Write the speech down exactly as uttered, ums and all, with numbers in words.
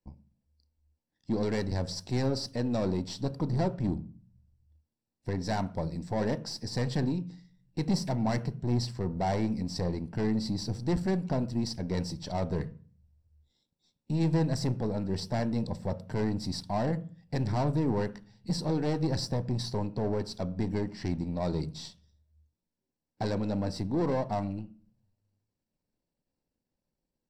You already have skills and knowledge that could help you. For example, in Forex, essentially, it is a marketplace for buying and selling currencies of different countries against each other. Even a simple understanding of what currencies are and how they work is already a stepping stone towards a bigger trading knowledge. Alam mo naman siguro ang